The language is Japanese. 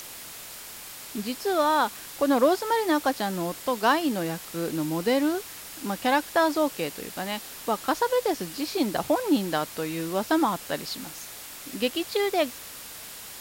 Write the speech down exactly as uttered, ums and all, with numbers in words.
実はこのローズマリーの赤ちゃんの夫ガイの役のモデル、まあ、キャラクター造形というかねはカサベテス自身だ本人だという噂もあったりします。劇中で